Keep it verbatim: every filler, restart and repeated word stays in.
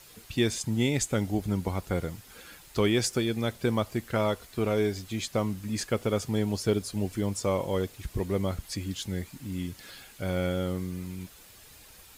pies nie jest tam głównym bohaterem. To jest to jednak tematyka, która jest gdzieś tam bliska teraz mojemu sercu, mówiąca o jakichś problemach psychicznych i um,